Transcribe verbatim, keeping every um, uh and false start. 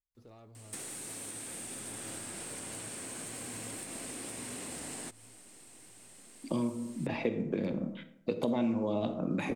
بتلعبها اه بحب، طبعا هو بحب